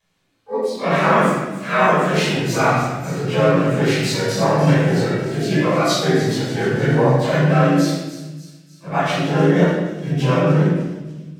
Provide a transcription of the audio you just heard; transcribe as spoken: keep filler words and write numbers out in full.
Oops. But how, how efficient is that as a German efficiency example? Because you've got that speed to do what, ten days of actually doing it in Germany?